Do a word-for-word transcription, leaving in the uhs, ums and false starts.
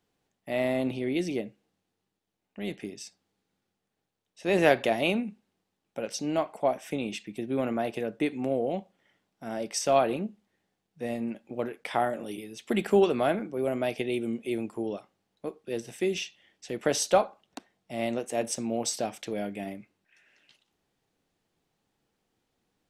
And here he is again. Reappears. So there's our game, but it's not quite finished because we want to make it a bit more uh, exciting than what it currently is. It's pretty cool at the moment, but we want to make it even even cooler. Oh, there's the fish. So we press stop, and let's add some more stuff to our game.